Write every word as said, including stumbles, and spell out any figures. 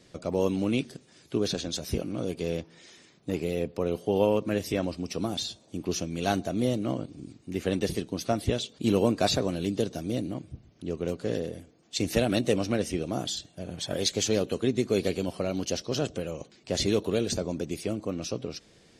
Acabó en Múnich, tuve esa sensación, ¿no? de que de que por el juego merecíamos mucho más, incluso en Milán también, ¿no? En diferentes circunstancias, y luego en casa con el Inter también, ¿no? Yo creo que, sinceramente, hemos merecido más. Sabéis que soy autocrítico y que hay que mejorar muchas cosas, pero que ha sido cruel esta competición con nosotros.